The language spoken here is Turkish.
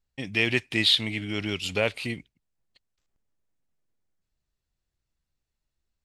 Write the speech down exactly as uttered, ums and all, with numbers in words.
e, devlet değişimi gibi görüyoruz. Belki